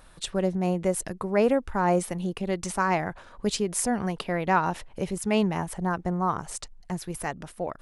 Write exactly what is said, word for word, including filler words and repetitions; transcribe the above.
which would have made this a greater prize than he could desire, which he had certainly carried off if his mainmast had not been lost, as we said before.